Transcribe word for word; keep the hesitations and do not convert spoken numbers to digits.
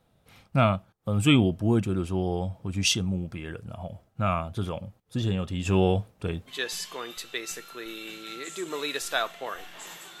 那嗯，所以我不会觉得说会去羡慕别人，然后那这种之前有提说，对 ，just going to basically do Melita style pouring.